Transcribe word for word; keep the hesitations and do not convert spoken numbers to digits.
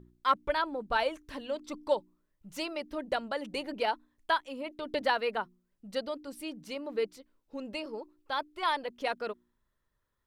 ਆਪਣਾ ਮੋਬਾਈਲ ਥੱਲੋਂ ਚੁੱਕੋ। ਜੇ ਮੈਂਥੋਂ ਡੰਬਲ ਡਿੱਗ ਗਿਆ ਤਾਂ ਇਹ ਟੁੱਟ ਜਾਵੇਗਾ। ਜਦੋਂ ਤੁਸੀਂ ਜਿਮ ਵਿੱਚ ਹੁੰਦੇ ਹੋ ਤਾਂ ਧਿਆਨ ਰੱਖਿਆ ਕਰੋ।